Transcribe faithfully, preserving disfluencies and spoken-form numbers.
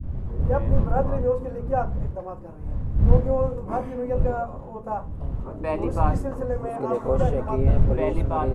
ये अपनी बरादरी में उसके लिए क्या इकदाम कर रही है, क्योंकि वो भारतीय नोयत का होता पहली बात पहली बात